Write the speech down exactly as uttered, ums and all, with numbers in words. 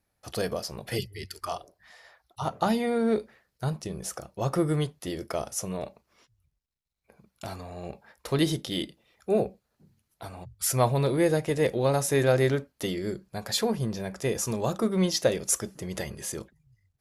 例えばそのペイペイとか、あ、ああいう、なんていうんですか、枠組みっていうか、その、あの、取引を、あの、スマホの上だけで終わらせられるっていう、なんか商品じゃなくて、その枠組み自体を作ってみたいんですよ。